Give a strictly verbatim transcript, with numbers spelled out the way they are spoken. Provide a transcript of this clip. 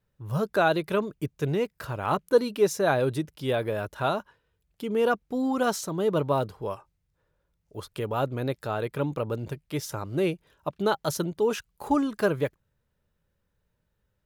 वह कार्यक्रम इतने खराब तरीके से आयोजित किया गया था कि मेरा पूरा समय बर्बाद हुआ। उसके बाद मैंने कार्यक्रम प्रबंधक के सामने अपना असंतोष खुल कर व्यक्त